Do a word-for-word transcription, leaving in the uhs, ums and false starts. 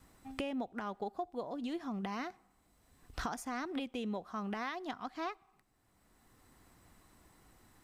kê một đầu của khúc gỗ dưới hòn đá. Thỏ xám đi tìm một hòn đá nhỏ khác.